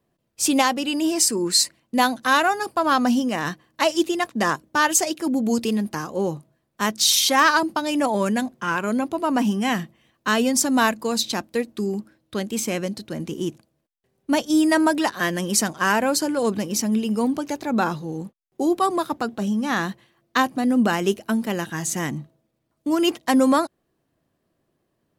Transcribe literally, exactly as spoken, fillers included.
Sinabi rin ni Jesus na ang araw ng pamamahinga ay itinakda para sa ikabubuti ng tao. At siya ang Panginoon ng araw ng pamamahinga, ayon sa Marcos chapter two, twenty-seven to twenty-eight. Mainam maglaan ng isang araw sa loob ng isang linggong pagtatrabaho upang makapagpahinga at manumbalik ang kalakasan. Ngunit anumang